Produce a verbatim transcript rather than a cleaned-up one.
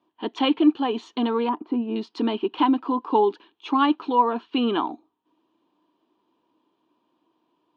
had taken place in a reactor used to make a chemical called trichlorophenol.